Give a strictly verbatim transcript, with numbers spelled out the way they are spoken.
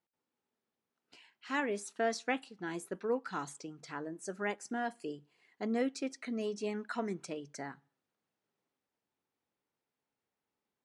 Harris first recognized the broadcasting talents of Rex Murphy, a noted Canadian commentator.